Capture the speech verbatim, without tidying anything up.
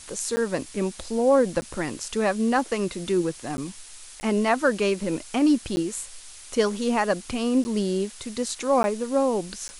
The servant implored the prince to have nothing to do with them, and never gave him any peace till he had obtained leave to destroy the robes.